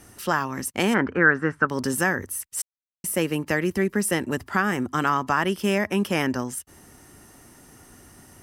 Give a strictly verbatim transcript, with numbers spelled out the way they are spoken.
flowers, and irresistible desserts. Saving thirty-three percent with Prime on all body care and candles.